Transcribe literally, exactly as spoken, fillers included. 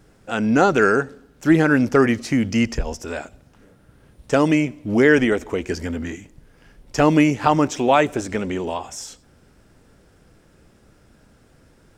another three hundred thirty-two details to that. Tell me where the earthquake is going to be. Tell me how much life is going to be lost.